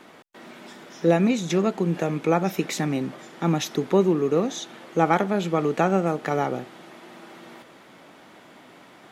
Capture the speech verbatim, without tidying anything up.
La més jove contemplava fixament, amb estupor dolorós, la barba esvalotada del cadàver.